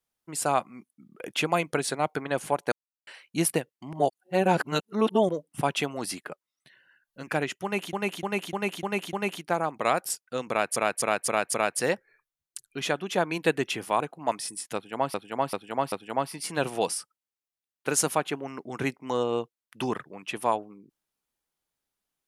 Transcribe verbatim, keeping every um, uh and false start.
mi s-a ce m-a impresionat pe mine foarte este Mohera lui omul face muzică. În care își pune, pune, pune, pune, pune, pune chitara în braț, în braț, braț, braț, braț, brațe, își aduce aminte de ceva, cum m-am simțit atunci, m-am simțit atunci, m-am simțit atunci, atunci, m-am simțit nervos. Trebuie să facem un, un ritm dur, un ceva, un...